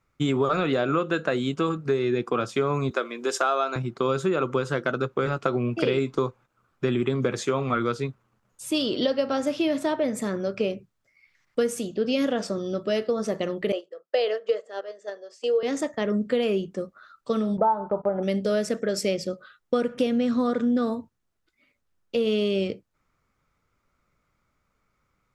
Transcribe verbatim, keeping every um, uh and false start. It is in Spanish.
Y bueno, ya los detallitos de decoración y también de sábanas y todo eso ya lo puedes sacar después hasta con un Sí, crédito de libre inversión o algo así. sí, lo que pasa es que yo estaba pensando que, pues sí, tú tienes razón, no puede como sacar un crédito, pero yo estaba pensando, si voy a sacar un crédito con un banco, ponerme en todo ese proceso, ¿por qué mejor no? eh,